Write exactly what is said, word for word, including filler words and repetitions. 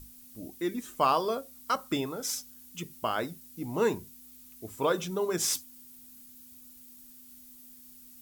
Ele fala apenas de pai e mãe. O Freud não explica